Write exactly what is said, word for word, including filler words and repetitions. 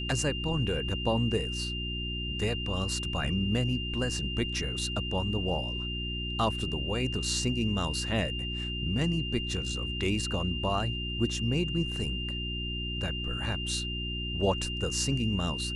As I pondered upon this, there passed by many pleasant pictures upon the wall. After the way the Singing Mouse had many pictures of days gone by, which made me think that perhaps what the Singing Mouse